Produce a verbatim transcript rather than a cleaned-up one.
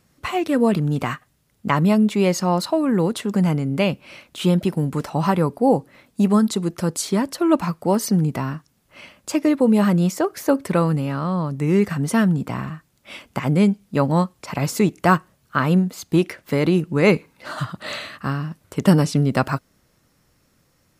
팔 개월입니다. 남양주에서 서울로 출근하는데 지엠피 공부 더 하려고 이번 주부터 지하철로 바꾸었습니다. 책을 보며 하니 쏙쏙 들어오네요. 늘 감사합니다. 나는 영어 잘할 수 있다. I'm speak very well. 아, 대단하십니다. 박